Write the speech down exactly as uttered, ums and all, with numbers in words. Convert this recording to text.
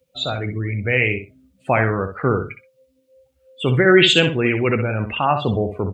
side of Green Bay, fire occurred. So very simply, it would have been impossible for